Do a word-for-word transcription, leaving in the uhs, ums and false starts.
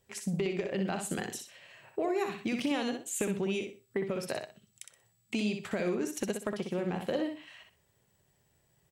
big investment. Or yeah, you can simply repost it. The pros to this particular method: